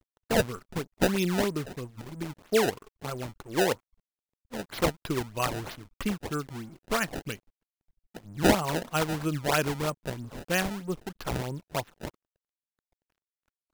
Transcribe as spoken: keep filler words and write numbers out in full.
never took any notice of me before I went to war, except to advise the teacher who thrashed me. Now I was invited up on the stand with the town officer.